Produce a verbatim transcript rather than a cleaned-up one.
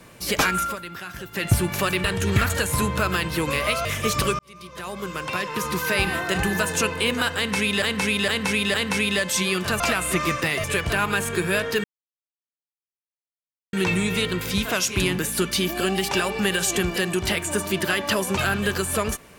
Angst vor dem Rachefeldzug, vor dem dann du machst das super, mein Junge. Echt, ich drück dir die Daumen, Mann, bald bist du Fame. Denn du warst schon immer ein Realer, ein Realer, ein Realer, ein Realer G und hast Klasse gebellt. Strap damals gehörte Menü während FIFA spielen. Bist so tiefgründig, glaub mir, das stimmt, denn du textest wie dreitausend andere Songs.